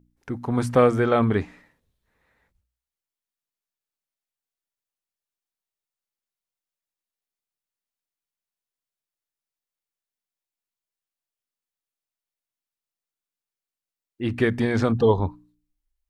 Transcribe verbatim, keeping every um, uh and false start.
¿Tú cómo estás del hambre? ¿Y qué tienes antojo?